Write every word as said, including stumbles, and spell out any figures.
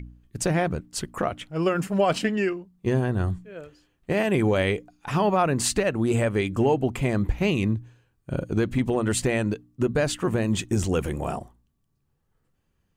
It's a habit. It's a crutch. I learned from watching you. Yeah, I know. Yes. Anyway, how about instead we have a global campaign uh, that people understand the best revenge is living well.